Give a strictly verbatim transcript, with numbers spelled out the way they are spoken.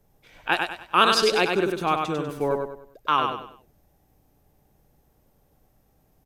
I, I, honestly, I could have talked to him for hours.